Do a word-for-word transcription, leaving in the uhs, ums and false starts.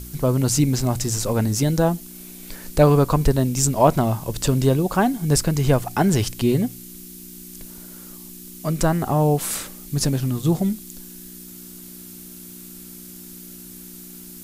Bei Windows sieben ist noch dieses Organisieren da. Darüber kommt ihr dann in diesen Ordner Option Dialog rein. Und jetzt könnt ihr hier auf Ansicht gehen. Und dann auf, müsst ihr mir schon nur suchen,